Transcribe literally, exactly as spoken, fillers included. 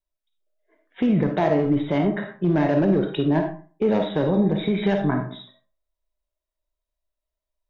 Fill de pare eivissenc i mare mallorquina, era el segon de sis germans.